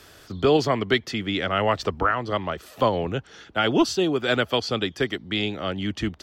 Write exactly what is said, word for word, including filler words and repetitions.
the Bills on the big T V, and I watch the Browns on my phone. Now, I will say with N F L Sunday Ticket being on YouTube